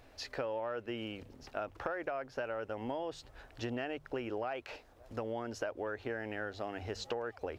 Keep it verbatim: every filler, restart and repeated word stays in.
Mexico are the uh, prairie dogs that are the most genetically like the ones that were here in Arizona historically.